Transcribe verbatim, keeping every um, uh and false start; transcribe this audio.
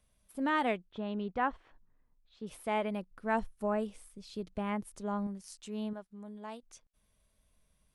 "What's the matter, Jamie Duff?" she said in a gruff voice as she advanced along the stream of moonlight.